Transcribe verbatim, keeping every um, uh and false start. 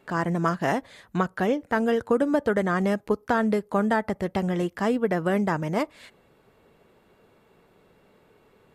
காரணமாக மக்கள் தங்கள் குடும்பத்துடனான புத்தாண்டு கொண்டாட்ட திட்டங்களை கைவிட வேண்டாம் என